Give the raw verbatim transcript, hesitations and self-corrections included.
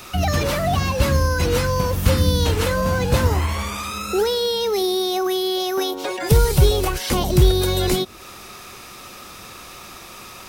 Lulu ya Lulu, في لولو. وي وي وي وي دودي لحق ليلي.